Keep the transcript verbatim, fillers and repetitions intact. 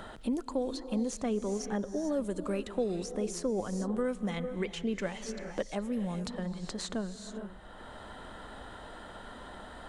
In the court, in the stables, and all over the great halls they saw a number of men richly dressed, but every one turned into stone.